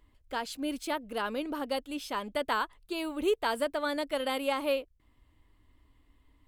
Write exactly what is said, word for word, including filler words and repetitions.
काश्मीरच्या ग्रामीण भागातली शांतता केवढी ताजंतवानं करणारी आहे!